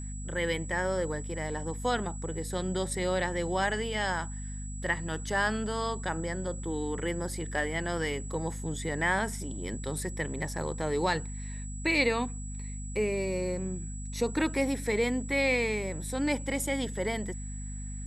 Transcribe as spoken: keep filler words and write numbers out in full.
reventado de cualquiera de las dos formas, porque son doce horas de guardia, trasnochando, cambiando tu ritmo circadiano de cómo funcionás y entonces terminás agotado igual. Pero eh, yo creo que es diferente, son estreses diferentes.